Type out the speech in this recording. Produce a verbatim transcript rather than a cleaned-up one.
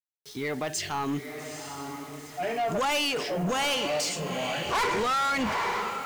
Earbuds hum. Wait, wait! Learn!